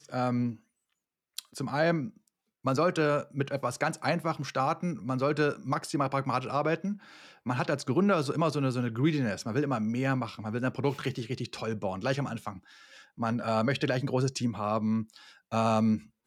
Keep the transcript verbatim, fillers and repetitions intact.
ähm, zum einen, man sollte mit etwas ganz Einfachem starten, man sollte maximal pragmatisch arbeiten. Man hat als Gründer so immer so eine, so eine Greediness, man will immer mehr machen, man will sein Produkt richtig, richtig toll bauen, gleich am Anfang. Man äh, möchte gleich ein großes Team haben, ähm,